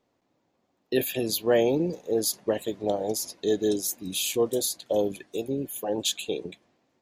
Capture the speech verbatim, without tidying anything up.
If his reign is recognized, it is the shortest of any French king.